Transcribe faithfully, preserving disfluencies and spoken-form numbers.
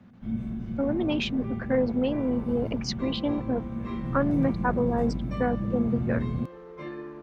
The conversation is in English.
Elimination occurs mainly via excretion of unmetabolized drug in the urine.